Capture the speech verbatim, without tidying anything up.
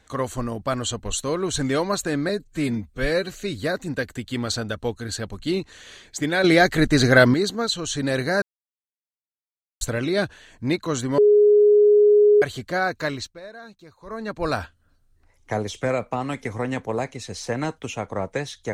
Μικρόφωνο Πάνος Αποστόλου. Συνδεόμαστε με την Πέρθη για την τακτική μας ανταπόκριση από εκεί. Στην άλλη άκρη της γραμμής μας ο συνεργάτης Αυστραλία, Νίκος Δημό. Αρχικά καλησπέρα και χρόνια πολλά. Καλησπέρα Πάνο και χρόνια πολλά και σε σένα, τους ακροατές και